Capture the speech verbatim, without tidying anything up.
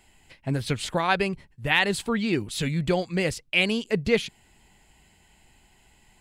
And the subscribing, that is for you, so you don't miss any addition.